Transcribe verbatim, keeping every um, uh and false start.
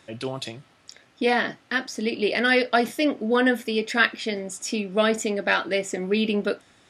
daunting. Yeah, absolutely. And I, I think one of the attractions to writing about this and reading books